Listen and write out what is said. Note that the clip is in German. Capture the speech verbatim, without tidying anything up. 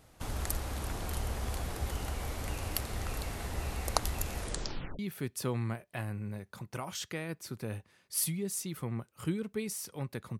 Um einen Kontrast geben zu der Süße vom Kürbis und der Kontrast